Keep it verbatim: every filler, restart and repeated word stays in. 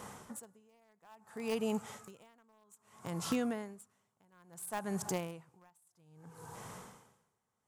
of the air, God creating the animals and humans, and on the seventh day resting.